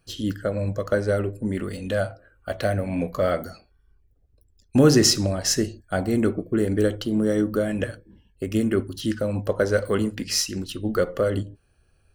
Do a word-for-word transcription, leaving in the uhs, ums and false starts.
kiika mu mpaka za lukumi lwenda ataano mu mukaaga. Moses Mwase agenda okukulembera ttiimu ya Uganda egenda okukiika mu mpaka za Olympics mu kibuga Paris